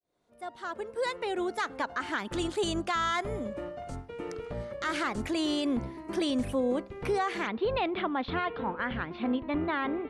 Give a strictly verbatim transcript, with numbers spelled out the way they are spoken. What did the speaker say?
จะพาเพื่อนๆไปรู้จักกับอาหารคลีนคลีนกันอาหารคลีนคลีนฟู้ดคืออาหารที่เน้นธรรมชาติของอาหารชนิดนั้น